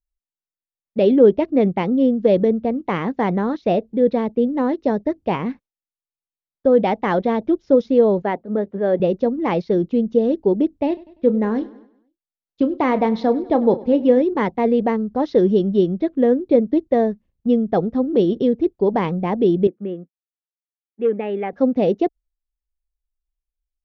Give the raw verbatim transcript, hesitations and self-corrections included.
Đẩy lùi các nền tảng nghiêng về bên cánh tả và nó sẽ đưa ra tiếng nói cho tất cả. Tôi đã tạo ra Truth Social và tê em giê để chống lại sự chuyên chế của Big Tech, Trump nói. Chúng ta đang sống trong một thế giới mà Taliban có sự hiện diện rất lớn trên Twitter, nhưng Tổng thống Mỹ yêu thích của bạn đã bị bịt miệng. Điều này là không thể chấp